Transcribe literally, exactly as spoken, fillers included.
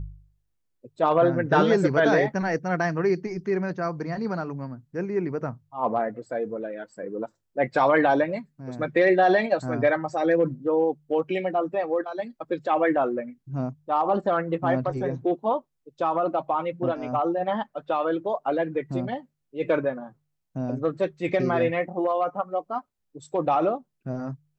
चावल हाँ में जल्दी डालने से जल्दी बता, पहले। इतना इतना टाइम थोड़ी, इतनी इतनी देर में तो चावल बिरयानी बना लूंगा मैं, जल्दी जल्दी बता। हाँ भाई, तो सही बोला यार, सही बोला। लाइक चावल डालेंगे, उसमें हाँ तेल डालेंगे, उसमें हाँ गरम मसाले वो जो पोटली में डालते हैं वो डालेंगे, और फिर चावल डाल देंगे। हाँ चावल सेवेंटी फाइव हाँ ठीक है। परसेंट कुक हो तो चावल का पानी पूरा हाँ निकाल देना है, और चावल को अलग डेगची हाँ में ये कर देना है। हाँ अब जब तक चिकन ठीक है। मैरिनेट हुआ हुआ था हम लोग का, उसको डालो। हाँ